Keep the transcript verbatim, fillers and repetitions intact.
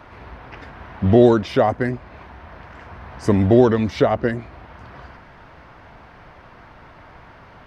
board shopping, some boredom shopping.